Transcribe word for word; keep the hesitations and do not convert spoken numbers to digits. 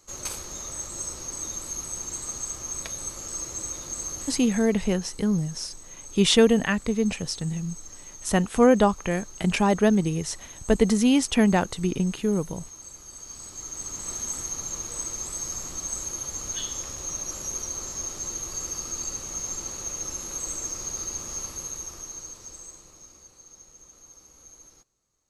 As he heard of his illness, he showed an active interest in him, sent for a doctor, and tried remedies, but the disease turned out to be incurable.